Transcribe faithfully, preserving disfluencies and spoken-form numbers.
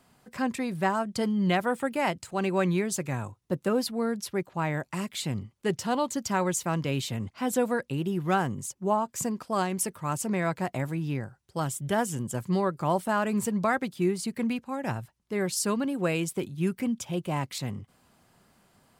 The country vowed to never forget twenty-one years ago, but those words require action. The Tunnel to Towers Foundation has over eighty runs, walks, and climbs across America every year, plus dozens of more golf outings and barbecues you can be part of. There are so many ways that you can take action.